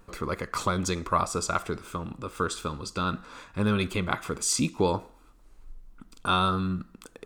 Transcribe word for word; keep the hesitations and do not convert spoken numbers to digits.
through like a cleansing process after the film, the first film was done. And then when he came back for the sequel, um,